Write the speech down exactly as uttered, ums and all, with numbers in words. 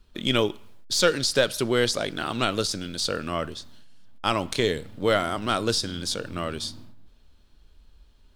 you know, certain steps to where it's like, nah, I'm not listening to certain artists. I don't care where I, I'm not listening to certain artists.